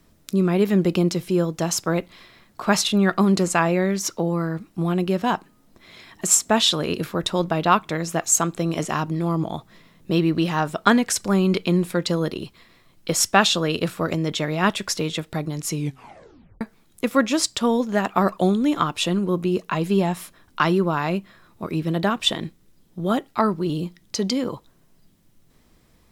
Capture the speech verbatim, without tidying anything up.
You might even begin to feel desperate, question your own desires, or want to give up, especially if we're told by doctors that something is abnormal. Maybe we have unexplained infertility, especially if we're in the geriatric stage of pregnancy. If we're just told that our only option will be I V F, I U I, or even adoption, what are we to do?